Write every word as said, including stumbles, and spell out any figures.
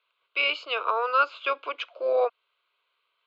песня а у нас все пучком.